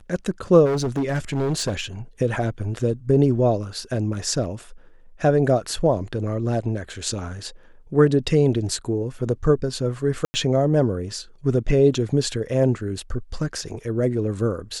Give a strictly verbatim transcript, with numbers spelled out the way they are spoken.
At the close of the afternoon session, it happened that Binny Wallace and myself, having got swamped in our Latin exercise, were detained in school for the purpose of refreshing our memories with a page of Mister Andrews' perplexing irregular verbs.